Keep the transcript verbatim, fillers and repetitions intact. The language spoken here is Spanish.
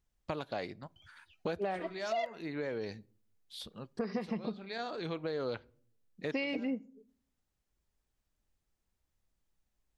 para la calle, ¿no? Puede estar Claro. soleado y llueve. So- Se puede soleado y vuelve a llover. Sí, Entonces, sí.